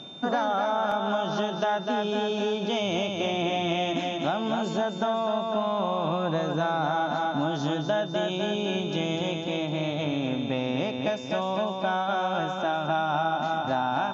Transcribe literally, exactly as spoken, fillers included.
मुजदा दीजे के गमज़दों को रज़ा, मुजदा दीजे के बेकसों का सहारा।